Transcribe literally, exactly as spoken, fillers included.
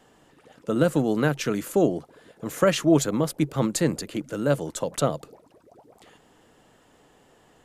The level will naturally fall, and fresh water must be pumped in to keep the level topped up.